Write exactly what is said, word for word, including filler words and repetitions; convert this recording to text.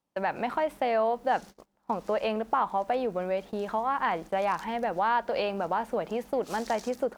จะแบบไม่ค่อยเซลฟ์แบบของตัวเองหรือเปล่าเขาไปอยู่บนเวทีเขาก็อาจจะอยากให้แบบว่าตัวเองแบบว่าสวยที่สุดมั่นใจที่สุด